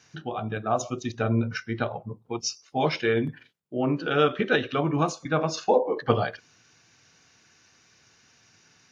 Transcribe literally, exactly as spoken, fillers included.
an. Der Lars wird sich dann später auch noch kurz vorstellen. Und äh, Peter, ich glaube, du hast wieder was vorbereitet.